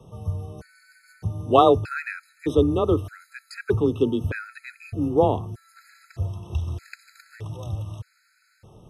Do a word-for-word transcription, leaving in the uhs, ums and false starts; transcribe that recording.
While pineapple is another fruit that typically can be found and eaten raw.